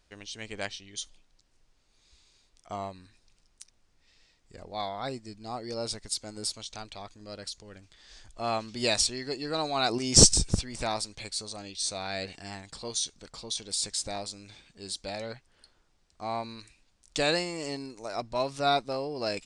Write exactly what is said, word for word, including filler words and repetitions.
image to make it actually useful. Um, yeah, wow, I did not realize I could spend this much time talking about exporting. Um, but yeah, so you're, you're going to want at least three thousand pixels on each side, and closer the closer to six thousand is better. Um, getting in like above that though, like